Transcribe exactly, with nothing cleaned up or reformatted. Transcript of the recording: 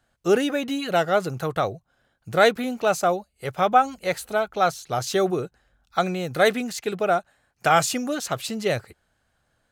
ओरैबायदि रागा जोंथावथाव! ड्राइभिं क्लासाव एफाबां एक्स्ट्रा क्लास लासेयावबो आंनि ड्राइभिं स्किलफोरा दासिमबो साबसिन जायाखै!